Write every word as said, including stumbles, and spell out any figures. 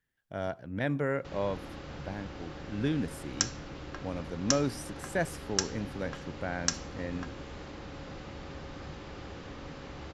Uh, a member of a band called Lunacy, one of the most successful, influential bands in